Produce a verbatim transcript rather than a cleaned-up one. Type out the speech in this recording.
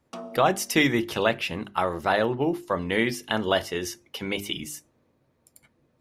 Guides to the collection are available from News and Letters Committees.